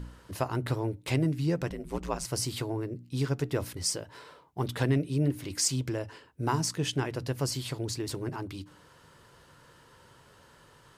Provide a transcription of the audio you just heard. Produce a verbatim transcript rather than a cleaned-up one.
Verankerung kennen wir bei den Vaudoise-Versicherungen Ihre Bedürfnisse und können Ihnen flexible, maßgeschneiderte Versicherungslösungen anbieten.